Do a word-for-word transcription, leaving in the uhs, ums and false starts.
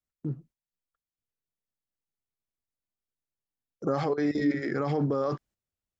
راحوا ايه؟ راحوا بقى